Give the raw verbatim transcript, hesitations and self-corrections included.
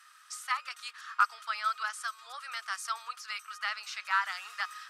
Segue aqui acompanhando essa movimentação. Muitos veículos devem chegar ainda